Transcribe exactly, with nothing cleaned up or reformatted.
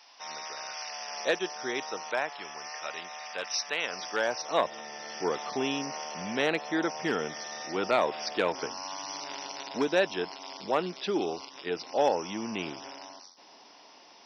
in the grass, Edgit creates a vacuum when cutting that stands grass up for a clean, manicured appearance without scalping. With Edgit, one tool is all you need.